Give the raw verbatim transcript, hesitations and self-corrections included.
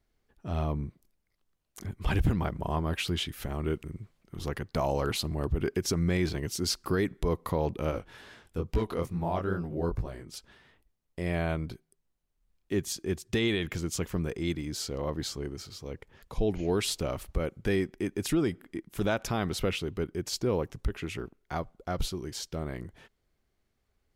Um, it might have been my mom, actually. She found it, and it was like a dollar somewhere, but it, it's amazing. It's this great book called uh, The Book of Modern Warplanes. And it's it's dated because it's like from the eighties. So obviously this is like Cold War stuff, but they it, it's really, for that time especially, but it's still like the pictures are ab- absolutely stunning.